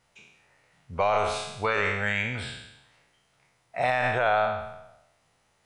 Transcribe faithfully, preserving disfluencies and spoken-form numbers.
bought us wedding rings, and uh,